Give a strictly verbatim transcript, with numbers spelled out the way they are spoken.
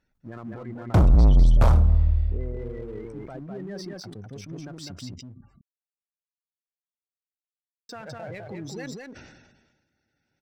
για να μπορεί να αναπτύξει σωστά. Η παλιά ενέργεια θα το δώσουμε να ψηφίσει. Έχουν δεν